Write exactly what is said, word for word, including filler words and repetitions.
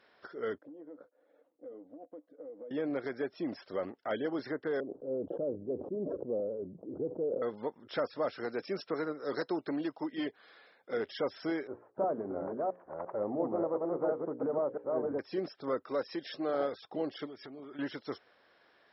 кнігах вопыт ваеннага дзяцінства. Але вось гэта час дзяцінства, гэта час вашага дзяцінства, гэта, гэта ў тым ліку і часы Сталіна. Можна нават сказаць, што для вас дзяцінства класічна скончылася, ну, лічыцца,